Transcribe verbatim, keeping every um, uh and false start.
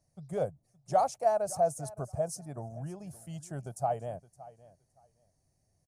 Good. Josh Gattis has this propensity to really feature the tight end.